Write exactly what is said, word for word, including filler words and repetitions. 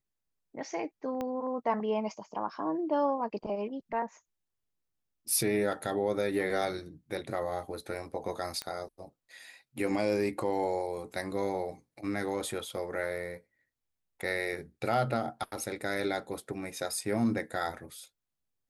No sé, tú también estás trabajando, ¿a qué te dedicas? Sí, acabo de llegar del trabajo, estoy un poco cansado. Yo me dedico, tengo un negocio sobre que trata acerca de la customización de carros.